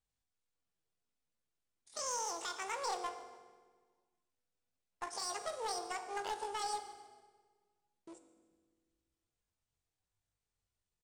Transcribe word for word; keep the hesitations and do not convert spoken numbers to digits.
Sim, vai economiza. Porque no precisei, não precisa ir.